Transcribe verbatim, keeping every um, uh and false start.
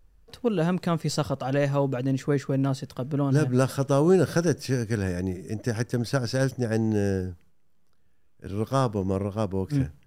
ولا هم كان في سخط عليها وبعدين شوي شوي الناس يتقبلونها؟ لا بلا خطاوين أخذت شكلها يعني. أنت حتى مساء سألتني عن الرقابة ما الرقابة وقتها.